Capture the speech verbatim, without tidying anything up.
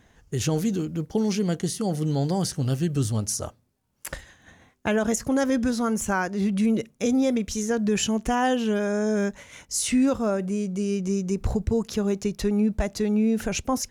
Et j'ai envie de, de prolonger ma question en vous demandant, est-ce qu'on avait besoin de ça ? Alors, est-ce qu'on avait besoin de ça ? D'une énième épisode de chantage euh, sur des, des, des, des propos qui auraient été tenus, pas tenus ? Enfin, je pense